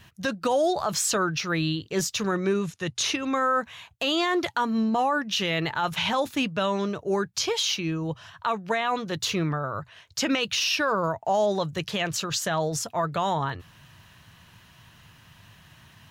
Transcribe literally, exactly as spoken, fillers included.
The goal of surgery is to remove the tumor and a margin of healthy bone or tissue around the tumor to make sure all of the cancer cells are gone.